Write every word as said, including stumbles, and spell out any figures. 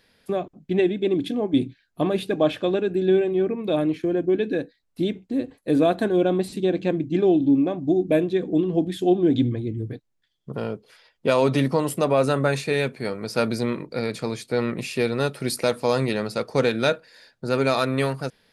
Aslında bir nevi benim için hobi. Ama işte başkaları dil öğreniyorum da hani şöyle böyle de deyip de e, zaten öğrenmesi gereken bir dil olduğundan bu bence onun hobisi olmuyor gibime geliyor benim. Evet. Ya o dil konusunda bazen ben şey yapıyorum. Mesela bizim e, çalıştığım iş yerine turistler falan geliyor. Mesela Koreliler. Mesela böyle annyeong